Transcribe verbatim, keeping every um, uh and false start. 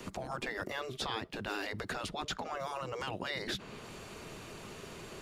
forward to your insight today, because what's going on in the Middle East